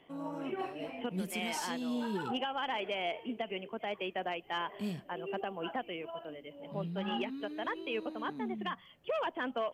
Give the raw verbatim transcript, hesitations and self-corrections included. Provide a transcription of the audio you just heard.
ちょっとね、あの苦笑いでインタビューに答えていただいた、ええ、あの方もいたということでですね、本当に安かったなっていうこともあったんですが、今日はちゃんと